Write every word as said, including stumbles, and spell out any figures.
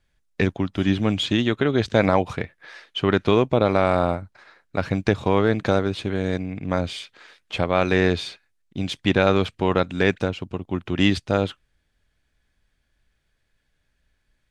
El culturismo en sí, yo creo que está en auge, sobre todo para la, la gente joven, cada vez se ven más chavales inspirados por atletas o por culturistas.